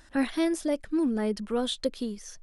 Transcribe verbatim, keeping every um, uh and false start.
Her hands like moonlight brushed the keys.